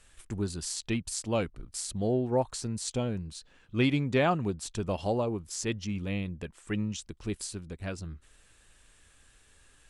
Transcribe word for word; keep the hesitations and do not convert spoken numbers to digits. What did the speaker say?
It was a steep slope of small rocks and stones, leading downwards to the hollow of sedgy land that fringed the cliffs of the chasm.